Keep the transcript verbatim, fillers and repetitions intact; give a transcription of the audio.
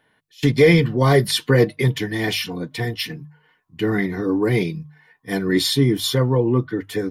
She gained widespread international attention during her reign and received several lucrative